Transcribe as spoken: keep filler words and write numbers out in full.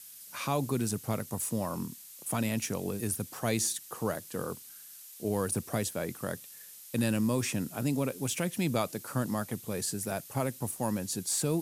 how good does a product perform financial? Is the price correct or or is the price value correct? And then emotion. I think what what strikes me about the current marketplace is that product performance, it's so